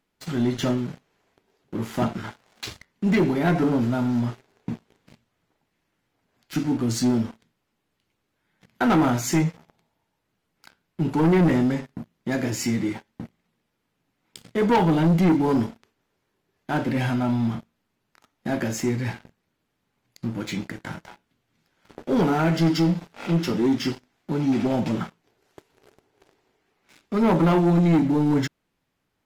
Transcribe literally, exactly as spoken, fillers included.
religion profane. Ndị Igbo ya dịrị na mma. Chukwu gozie unu. Ana m asị nke onye na-eme ya gaziere ya. Ebe ọbụla ndị Igbo nọ adịrị ha na mma ya gaziere ha ụbọchị nke taata. O nwere ajụjụ m chọrọ ịjụ onye Igbo ọbụla. Onye ọbụla bụ onye Igbo nweju